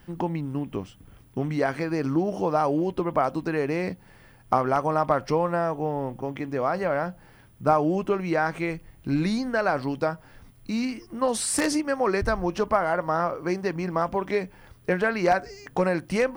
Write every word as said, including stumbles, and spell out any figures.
cinco minutos. Un viaje de lujo, da gusto, prepara tu tereré, habla con la patrona, con, con quien te vaya, ¿verdad? Da gusto el viaje, linda la ruta. Y no sé si me molesta mucho pagar más, veinte mil más, porque en realidad con el tiempo